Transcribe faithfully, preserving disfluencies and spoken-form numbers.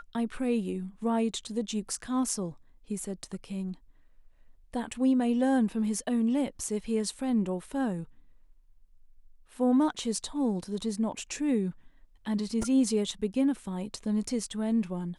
"I pray you, ride to the Duke's castle," he said to the king, "that we may learn from his own lips if he is friend or foe. For much is told that is not true, and it is easier to begin a fight than it is to end one."